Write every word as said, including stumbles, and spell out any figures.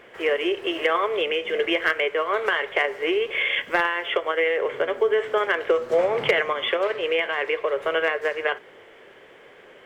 اختیاری، ایلام، نیمه جنوبی همدان، مرکزی و شمال استان خوزستان، همینطور قم، کرمانشاه، نیمه غربی خراسان رضوی و